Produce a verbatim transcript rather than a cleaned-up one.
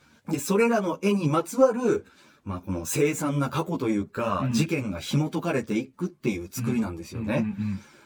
で、それらの絵にまつわる、まあ、この凄惨な過去というか、うん、事件が紐解かれていくっていう作りなんですよね。うんうんうんうん、